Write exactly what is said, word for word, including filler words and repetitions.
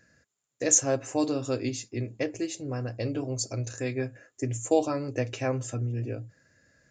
Deshalb fordere ich in etlichen meiner Änderungsanträge den Vorrang der Kernfamilie.